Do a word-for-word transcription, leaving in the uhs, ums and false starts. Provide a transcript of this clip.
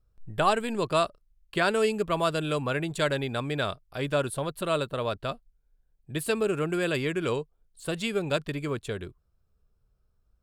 Darwin ఒక canoeing ప్రమాదంలో మరణించాడని నమ్మిన ఐదారు సంవత్సరాల తర్వాత, డిసెంబరు రెండువేల ఏడులో సజీవంగా తిరిగి వచ్చాడు.